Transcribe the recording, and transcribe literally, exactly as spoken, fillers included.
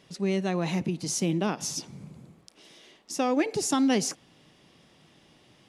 where they were happy to send us. So I went to Sunday school.